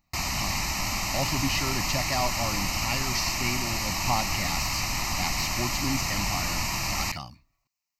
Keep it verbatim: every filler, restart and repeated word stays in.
Also be sure to check out our entire stable of podcasts at sportsmans empire dot com.